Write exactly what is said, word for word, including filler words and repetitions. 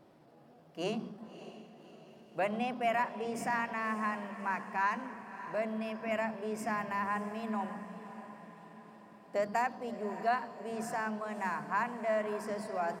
Ki benih perak bisa nahan makan, benih perak bisa nahan minum, tetapi juga bisa menahan dari sesuatu